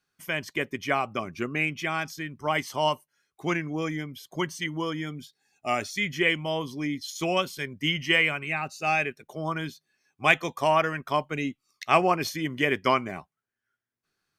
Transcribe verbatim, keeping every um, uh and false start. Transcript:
defense get the job done. Jermaine Johnson, Bryce Huff, Quinnen Williams, Quincy Williams, uh, C J Mosley, Sauce and D J on the outside at the corners, Michael Carter and company. I want to see him get it done now.